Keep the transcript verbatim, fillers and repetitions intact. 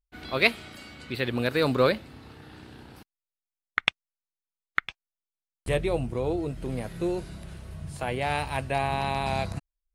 Oke, bisa dimengerti Om Bro ya. Jadi Om Bro, untungnya tuh saya ada